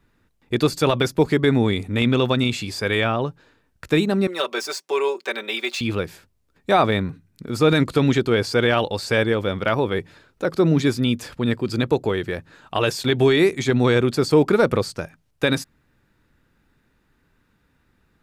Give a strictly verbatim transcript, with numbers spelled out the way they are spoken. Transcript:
Je to zcela bez pochyby můj nejmilovanější seriál, který na mě měl bezesporu ten největší vliv. Já vím, vzhledem k tomu, že to je seriál o sériovém vrahovi, tak to může znít poněkud znepokojivě, ale slibuji, že moje ruce jsou krveprosté. Ten